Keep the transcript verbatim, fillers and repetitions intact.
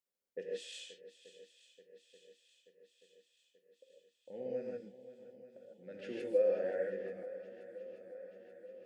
عموما ما نشوف بقى يعني